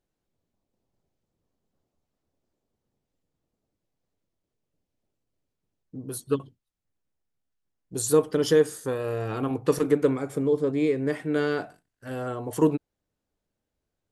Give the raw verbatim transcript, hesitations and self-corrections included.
بالظبط. بالظبط انا شايف، آه، انا متفق جدا معاك في النقطه دي، ان احنا المفروض